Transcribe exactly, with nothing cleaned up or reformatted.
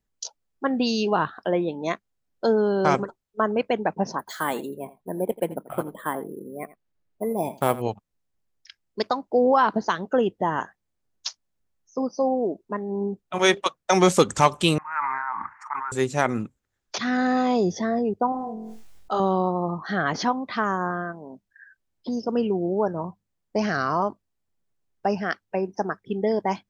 มันดีว่ะอะไรอย่างเงี้ยเออมันครับมันไม่เป็นแบบภาษาไทยไงมันไม่ได้เป็นแบบคนไทยอย่างเงี้ยนั่นแหละครับผมไม่ต้องกลัวภาษาอังกฤษอ่ะสู้ๆมันต้องไปฝึกต้องไปฝึก ทอล์กกิ้ง เพิ่มนะครับ คอนเวอร์เซชั่น ใช่ใช่ต้องเอ่อหาช่องทางพี่ก็ไม่รู้อะเนาะไปหาไปหาไปสมัคร ทินเดอร์ ไป